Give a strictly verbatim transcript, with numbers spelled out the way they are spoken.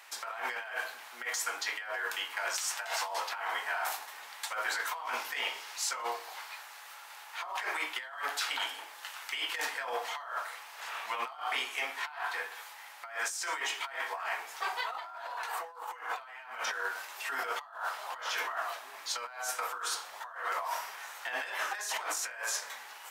But I'm going to mix them together because that's all the time we have. But there's a common theme. So how can we guarantee Beacon Hill Park will not be impacted by the sewage pipeline, four foot diameter through the park? Question mark. So that's the first part of it all. And then this one says,